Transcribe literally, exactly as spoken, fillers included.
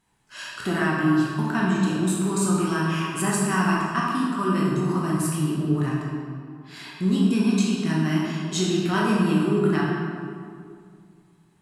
ktorá by ich okamžite uspôsobila zastávať akýkoľvek duchovenský úrad. Nikde nečítame, že by kladenie rúk na